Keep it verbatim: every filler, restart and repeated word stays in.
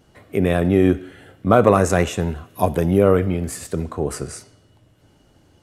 in our new Mobilisation of the Neuroimmune System courses.